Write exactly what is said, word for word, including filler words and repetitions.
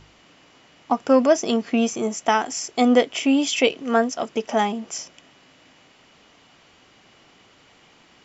October's increase in starts ended three straight months of declines